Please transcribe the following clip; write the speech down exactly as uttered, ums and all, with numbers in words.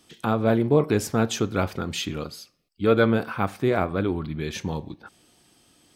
اولین بار قسمت شد رفتم شیراز. یادم هفته اول اردیبهشت ماه بودم.